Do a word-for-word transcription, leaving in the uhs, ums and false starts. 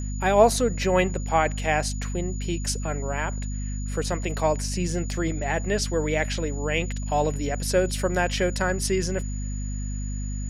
I also joined the podcast Twin Peaks Unwrapped for something called Season three Madness, where we actually ranked all of the episodes from that Showtime season.